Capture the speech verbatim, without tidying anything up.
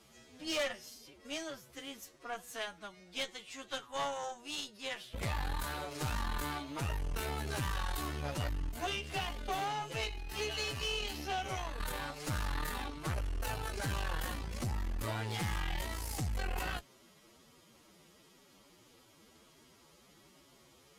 Перси, минус тридцать процентов. Где-то что такого увидишь? Вы готовы к телевизору?